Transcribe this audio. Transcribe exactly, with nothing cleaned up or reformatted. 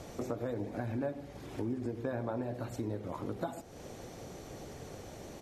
صغير مؤهلة ويلزم فيها معناها تحسينات أخرى.